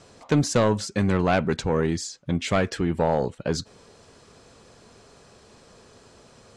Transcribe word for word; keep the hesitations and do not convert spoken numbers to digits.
themselves in their laboratories and try to evolve as